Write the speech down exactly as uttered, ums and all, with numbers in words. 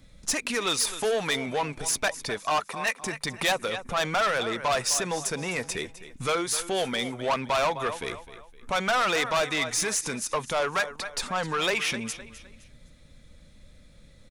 Particulars forming one perspective are connected together primarily by simultaneity, those forming one biography, primarily by the existence of direct time relations